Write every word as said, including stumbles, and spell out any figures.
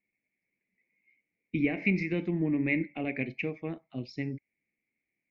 Hi ha fins i tot un monument a la carxofa al centre.